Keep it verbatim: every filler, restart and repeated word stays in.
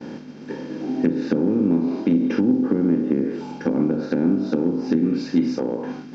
His soul must be too primitive to understand those things, he thought.